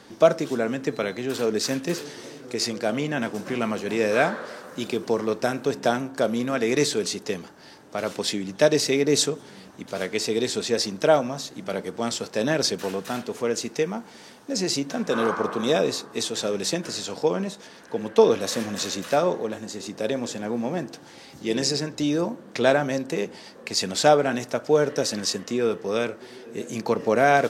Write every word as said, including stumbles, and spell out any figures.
particularmente para aquellos adolescentes que se encaminan a cumplir la mayoría de edad y que por lo tanto están camino al egreso del sistema. Para posibilitar ese egreso y para que ese egreso sea sin traumas y para que puedan sostenerse por lo tanto fuera del sistema, necesitan tener oportunidades, esos adolescentes, esos jóvenes, como todos las hemos necesitado o las necesitaremos en algún momento. Y en ese sentido, claramente, que se nos abran estas puertas en el sentido de poder eh, incorporar